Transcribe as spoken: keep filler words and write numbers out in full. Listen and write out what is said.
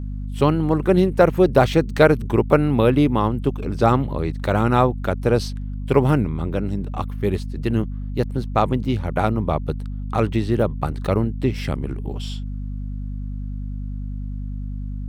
ژۄن مُلکَن ہٕنٛدِ طرفہٕ دہشت گرد گروپَن مٲلی معاونتُک الزام عائد کران آو قطرَس ترٛوہنَ منگن ہُنٛد اکھ فہرست دِنہٕ، یَتھ منٛز پابندی ہٹاونہٕ باپتھ الجزیرہ بنٛد کرُن تہِ شٲمِل اوس۔